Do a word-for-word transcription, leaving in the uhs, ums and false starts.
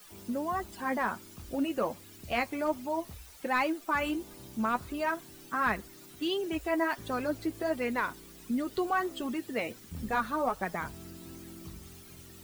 ᱱᱚᱣᱟ ᱪᱷᱟᱰᱟ ᱩᱱᱤ ᱫᱚ ᱮᱠᱞᱚᱵᱽᱵᱚ, ᱠᱨᱟᱭᱤᱢ ᱯᱷᱟᱭᱤᱞ, ᱢᱟᱯᱷᱤᱭᱟ ᱟᱨ ᱠᱤᱝ ᱞᱮᱠᱟᱱᱟᱜ ᱪᱚᱞᱚᱛ ᱪᱤᱛᱟᱹᱨ ᱨᱮᱱᱟᱜ ᱧᱩᱛᱩᱢᱟᱱ ᱪᱩᱨᱤᱛ ᱨᱮᱭ ᱜᱟᱦᱟᱣ ᱟᱠᱟᱫᱟ ᱾